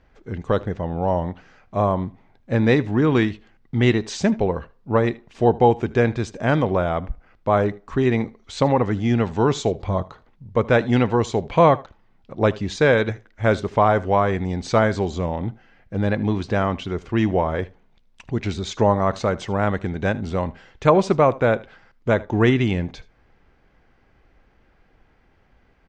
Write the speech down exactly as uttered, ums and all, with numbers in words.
and correct me if I'm wrong, um, and they've really made it simpler, right, for both the dentist and the lab by creating somewhat of a universal puck. But that universal puck, like you said, has the five Y in the incisal zone, and then it moves down to the three Y, which is a strong oxide ceramic in the dentin zone. Tell us about that that gradient.